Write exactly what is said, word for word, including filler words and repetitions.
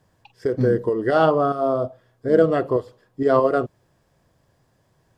se te Mm. colgaba, era una cosa. Y ahora